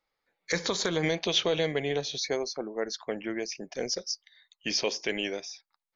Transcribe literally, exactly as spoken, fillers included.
Estos elementos suelen venir asociados a lugares con lluvias intensas y sostenidas.